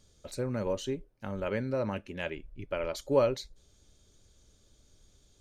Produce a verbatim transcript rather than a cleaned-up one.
el seu negoci en la venda de maquinari i per a les quals